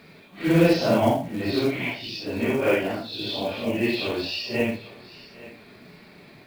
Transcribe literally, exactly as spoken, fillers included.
Plus récemment, les occultistes néo-païens se sont fondés sur le système